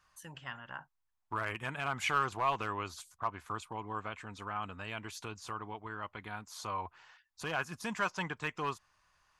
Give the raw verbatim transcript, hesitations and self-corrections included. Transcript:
in Canada. Right. And and I'm sure as well there was probably First World War veterans around, and they understood sort of what we were up against. So so yeah, it's, it's interesting to take those